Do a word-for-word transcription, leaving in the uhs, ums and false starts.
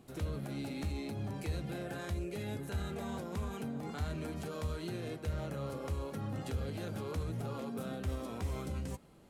تویی که به رنگ تنان هنو جای درا جای هدا بلان